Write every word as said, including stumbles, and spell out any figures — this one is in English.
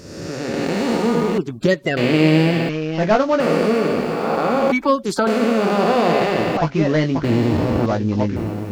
to get them. Like, I don't want to people to start fucking landing riding in